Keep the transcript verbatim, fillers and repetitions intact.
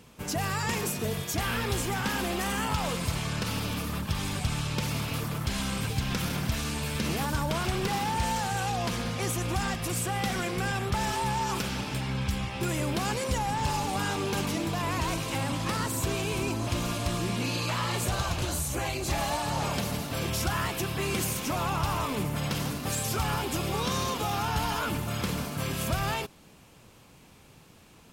Times, the time is running out, and I wanna know, is it right to say remember? Do you wanna know? I'm looking back and I see the eyes of the stranger. Try to be strong, strong to move on. Find